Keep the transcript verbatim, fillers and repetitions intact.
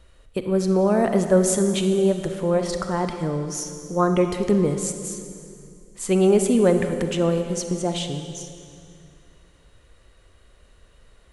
It was more as though some genie of the forest-clad hills wandered through the mists, singing as he went with the joy of his possessions.